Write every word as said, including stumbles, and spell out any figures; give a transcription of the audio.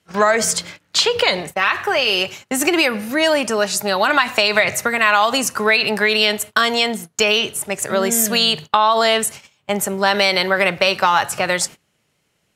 roast chicken. Exactly. This is going to be a really delicious meal. One of my favorites. We're going to add all these great ingredients, onions, dates, makes it really mm. sweet, olives, and some lemon, and we're going to bake all that together.